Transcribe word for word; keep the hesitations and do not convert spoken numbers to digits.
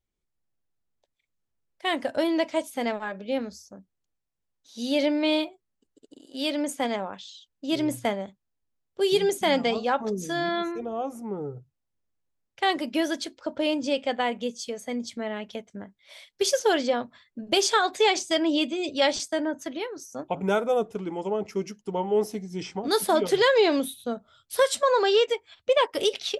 Kanka önünde kaç sene var biliyor musun? yirmi yirmi sene var. yirmi Hı. sene. Bu yirmi yirmi sene senede az mı? yirmi sene yaptım. az mı? Kanka göz açıp kapayıncaya kadar geçiyor. Sen hiç merak etme. Bir şey soracağım. Beş altı yaşlarını, yedi yaşlarını hatırlıyor musun? Abi nereden hatırlayayım? O zaman çocuktum ama on sekiz yaşımı Nasıl hatırlıyorum. hatırlamıyor musun? Saçmalama yedi. Bir dakika ilk